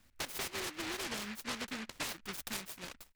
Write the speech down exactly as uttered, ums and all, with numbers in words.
Several of the little ones were looking quite disconsolate.